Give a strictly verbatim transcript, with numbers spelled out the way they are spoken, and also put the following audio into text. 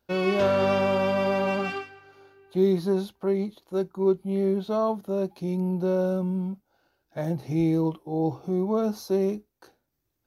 Jesus preached the good news of the kingdom and healed all who were sick.